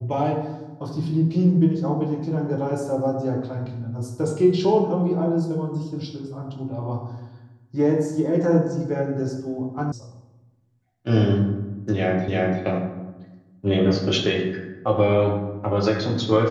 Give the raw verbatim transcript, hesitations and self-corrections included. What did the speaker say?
Wobei, auf die Philippinen bin ich auch mit den Kindern gereist, da waren sie ja Kleinkinder. Das, das geht schon irgendwie alles, wenn man sich den Schlimm antut, aber jetzt, je älter sie werden, desto anders. Mhm. Ja, ja, klar. Nee, das verstehe ich. Aber, aber sechs und zwölf